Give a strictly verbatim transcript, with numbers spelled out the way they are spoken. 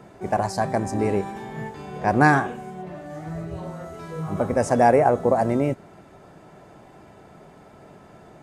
kita rasakan sendiri. Karena tanpa kita sadari Al-Quran ini